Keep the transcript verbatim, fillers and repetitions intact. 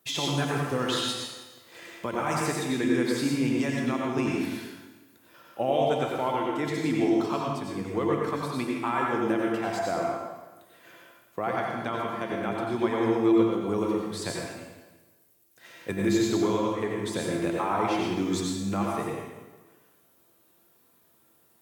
you shall never thirst. But I said to you that you have seen me and yet do not believe. All that the Father gives to me will come to me, and whoever comes to me I will never cast out. For I have come down from heaven not to do my own will, but the will of him who sent me. And this is the will of him who sent me, that I should lose nothing,